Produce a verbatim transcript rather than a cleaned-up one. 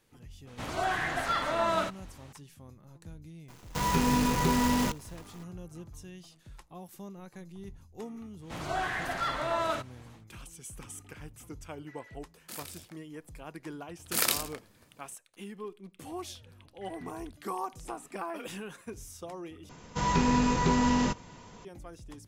Breche hundertzwanzig von A K G. Das Häppchen hundertsiebzig, auch von A K G, umso mehr. Das ist das geilste Teil überhaupt, was ich mir jetzt gerade geleistet habe. Das Ableton Push. Oh mein Gott, ist das geil. Sorry, ich... vierundzwanzig D S